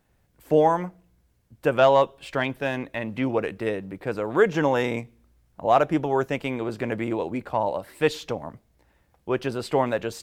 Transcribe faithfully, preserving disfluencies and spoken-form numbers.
form, develop, strengthen, and do what it did. Because originally, a lot of people were thinking it was going to be what we call a fish storm, which is a storm that just